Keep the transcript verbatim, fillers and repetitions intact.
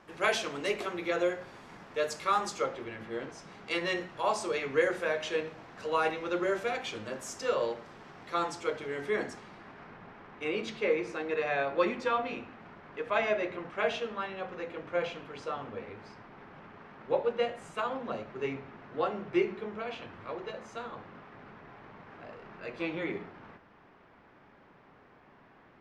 depression, when they come together, that's constructive interference. And then also a rarefaction colliding with a rarefaction. That's still constructive interference. In each case, I'm going to have, well, you tell me, if I have a compression lining up with a compression for sound waves, what would that sound like with a one big compression? How would that sound? I, I can't hear you.